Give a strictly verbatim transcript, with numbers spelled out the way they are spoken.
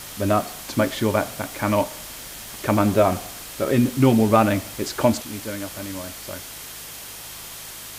the nut to make sure that that cannot come undone. But in normal running, it's constantly doing up anyway. So.